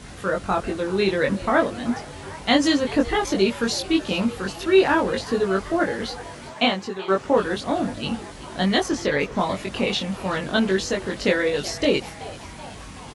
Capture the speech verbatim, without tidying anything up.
for a popular leader in Parliament, as is a capacity for speaking for three hours to the reporters, and to the reporters only, a necessary qualification for an Under-Secretary of State.